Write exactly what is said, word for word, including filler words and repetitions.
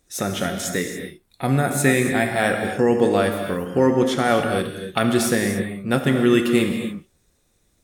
Sunshine State. I'm not saying I had a horrible life or a horrible childhood. I'm just saying nothing really came